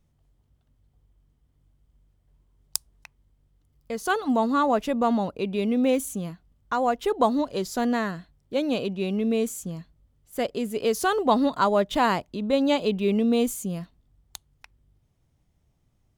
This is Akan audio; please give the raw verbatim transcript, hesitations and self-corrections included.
Esuon mbɔho awɔtwe bɔmmɔ aduonum asia. Awɔtwe bɔho esuon a yɛnya aduonum asia. Sɛ idzi esuon bɔho awɔtwe a ibenya aduonum asia.